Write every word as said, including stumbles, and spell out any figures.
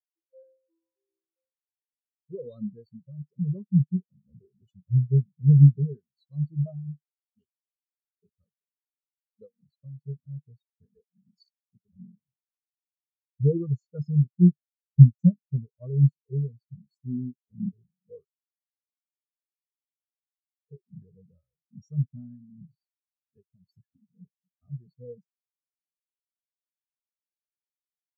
Hello, I'm Jason Fox, and welcome to another edition of the Daily Bears, sponsored by me, the Cardinals. Don't sponsor artists for difference. Today we're discussing the contempt for the audience always comes through in the work. It really does. And sometimes it comes to people. I'll just say,